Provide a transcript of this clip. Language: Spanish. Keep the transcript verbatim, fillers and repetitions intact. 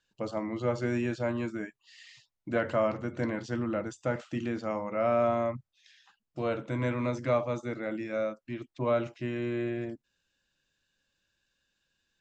Pasamos hace diez años de, de acabar de tener celulares táctiles, ahora poder tener unas gafas de realidad virtual que